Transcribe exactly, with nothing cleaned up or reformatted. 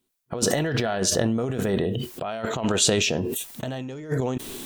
I was energized and motivated by our conversation, and I know you're going